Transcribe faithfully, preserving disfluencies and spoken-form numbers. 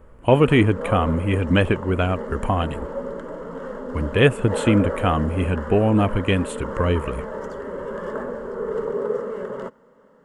Poverty had come, he had met it without repining. When death had seemed to come, he had borne up against it bravely.